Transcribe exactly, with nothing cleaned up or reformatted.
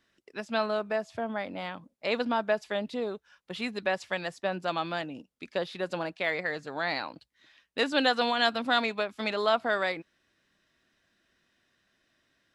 That's my little best friend right now. Ava's my best friend too, but she's the best friend that spends all my money because she doesn't want to carry hers around. This one doesn't want nothing from me but for me to love her right now.